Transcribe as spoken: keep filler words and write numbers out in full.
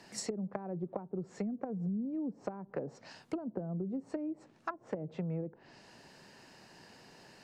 ser um cara de quatrocentas mil sacas, plantando de seis a sete mil.